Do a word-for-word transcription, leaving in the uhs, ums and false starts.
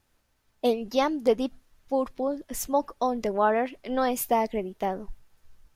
El jam de Deep Purple "Smoke on the Water" no está acreditado.